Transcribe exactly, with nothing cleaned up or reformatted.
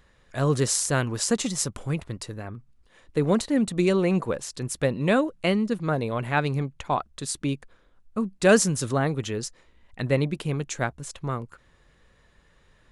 Eldest son was such a disappointment to them. They wanted him to be a linguist and spent no end of money on having him taught to speak, oh, dozens of languages, and then he became a Trappist monk.